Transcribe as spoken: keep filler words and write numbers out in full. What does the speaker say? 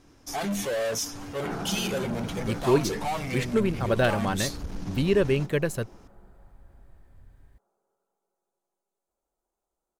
இக்கோயில் விஷ்ணுவின் அவதாரமான வீர வேங்கட சத்